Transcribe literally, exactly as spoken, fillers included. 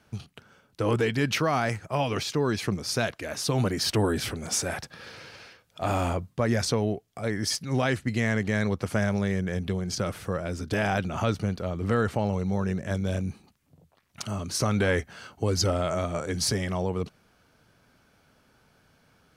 Though they did try. Oh, there's stories from the set, guys. So many stories from the set. Uh, but yeah, so I, life began again with the family and, and doing stuff for as a dad and a husband uh, the very following morning. And then um, Sunday was uh, uh, insane all over the